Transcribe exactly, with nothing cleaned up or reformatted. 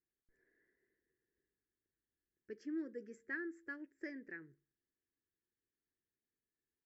Почему Дагестан стал центром?